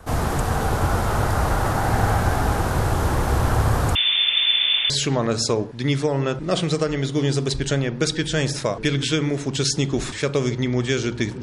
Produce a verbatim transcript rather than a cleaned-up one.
Wstrzymane są dni wolne. Naszym zadaniem jest głównie zabezpieczenie bezpieczeństwa pielgrzymów, uczestników Światowych Dni Młodzieży, tych